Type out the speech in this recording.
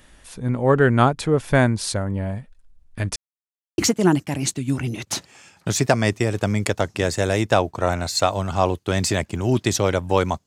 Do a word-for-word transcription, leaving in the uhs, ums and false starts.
In order not to offend Sonia and miksi tilanne kärjistyy juuri nyt? No sitä me ei tiedetä, minkä takia siellä Itä-Ukrainassa on haluttu ensinnäkin uutisoida voimakkaasti.